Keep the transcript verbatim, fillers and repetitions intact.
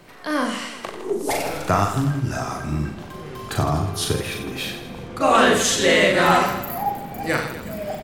Ah. Darin lagen tatsächlich Golfschläger. Ja.